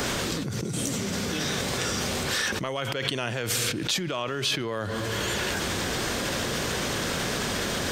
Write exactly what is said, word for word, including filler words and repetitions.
My wife Becky and I have two daughters who are